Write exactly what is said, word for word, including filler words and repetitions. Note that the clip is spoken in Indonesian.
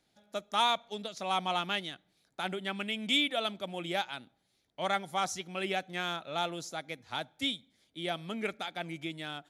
tetap untuk selama-lamanya. Tanduknya meninggi dalam kemuliaan. Orang fasik melihatnya lalu sakit hati. Ia menggertakkan giginya